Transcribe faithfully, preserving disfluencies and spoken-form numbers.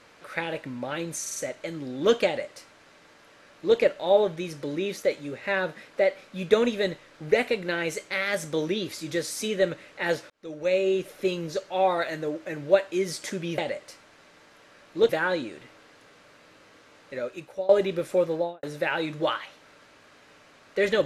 democratic mindset and look at it. Look at all of these beliefs that you have that you don't even recognize as beliefs. You just see them as the way things are and the and what is to be at it. Look valued. You know, equality before the law is valued. Why? There's no